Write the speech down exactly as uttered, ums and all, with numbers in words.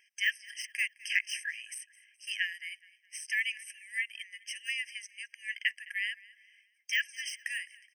devilish good catchphrase, he added, starting forward in the joy of his newborn epigram, devilish good.